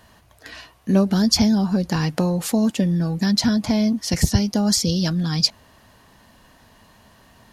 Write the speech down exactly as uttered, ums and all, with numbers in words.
老闆請我去大埔科俊路間餐廳食西多士飲奶茶